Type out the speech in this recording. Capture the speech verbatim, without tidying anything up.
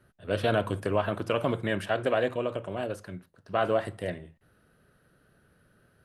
يا باشا انا كنت الواحد، انا كنت رقم اتنين، مش هكدب عليك اقول لك رقم واحد، بس كان كنت بعد واحد تاني.